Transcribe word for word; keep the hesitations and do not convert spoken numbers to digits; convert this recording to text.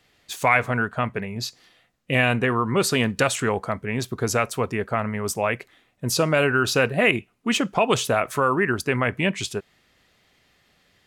five hundred companies, and they were mostly industrial companies because that's what the economy was like. And some editor said, hey, we should publish that for our readers. They might be interested.